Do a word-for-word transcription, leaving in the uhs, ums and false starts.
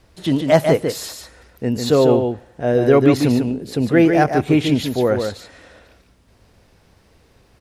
Christian ethics. And so uh, there will be some, some great applications for us.